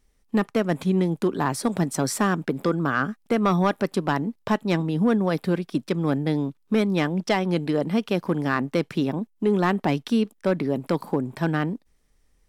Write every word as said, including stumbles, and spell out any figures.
นับแต่วันที่หนึ่งตุลาคมสองพันยี่สิบสามเป็นต้นมาแต่มาฮอดปัจจุบันพัดยังมีหัวหน่วยธุรกิจจำนวนหนึ่งแม่นยังจ่ายเงินเดือนให้แก่คนงานแต่เพียงหนึ่งล้านไปกีบต่อเดือนต่อคนเท่านั้น